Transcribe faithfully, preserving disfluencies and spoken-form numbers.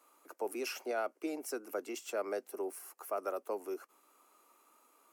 Powierzchnia pięćset dwadzieścia metrów kwadratowych.